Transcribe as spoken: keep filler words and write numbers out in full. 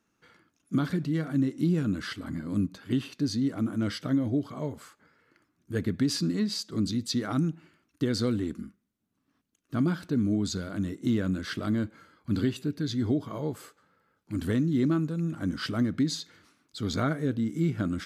Mache dir eine eherne Schlange und richte sie an einer Stange hoch auf. Wer gebissen ist und sieht sie an, der soll leben. Da machte Mose eine eherne Schlange und richtete sie hoch auf. Und wenn jemanden eine Schlange biss, so sah er die eherne